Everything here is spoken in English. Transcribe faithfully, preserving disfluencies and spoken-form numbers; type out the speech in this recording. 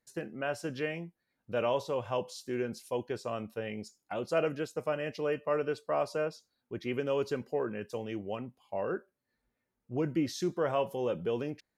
instant messaging that also helps students focus on things outside of just the financial aid part of this process, which even though it's important, it's only one part, would be super helpful at building